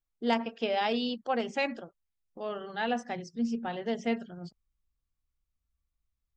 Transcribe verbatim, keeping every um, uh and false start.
la que queda ahí por el centro, por una de las calles principales del centro, no sé.